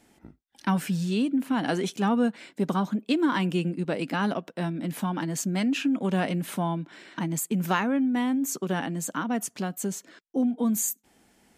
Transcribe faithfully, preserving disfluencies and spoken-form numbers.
Auf jeden Fall. Also ich glaube, wir brauchen immer ein Gegenüber, egal ob ähm, in Form eines Menschen oder in Form eines Environments oder eines Arbeitsplatzes, um uns